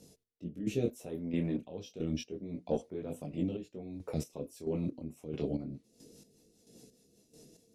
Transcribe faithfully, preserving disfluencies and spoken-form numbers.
Die Bücher zeigen neben den Ausstellungsstücken auch Bilder von Hinrichtungen, Kastrationen und Folterungen.